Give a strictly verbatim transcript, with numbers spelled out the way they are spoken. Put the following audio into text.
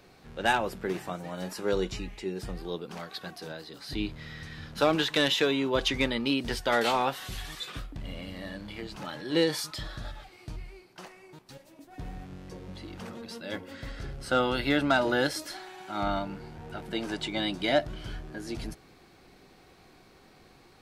But that was a pretty fun one. It's really cheap too. This one's a little bit more expensive, as you'll see. So I'm just going to show you what you're going to need to start off. And here's my list. See, focus there. So here's my list um, of things that you're going to get. As you can see,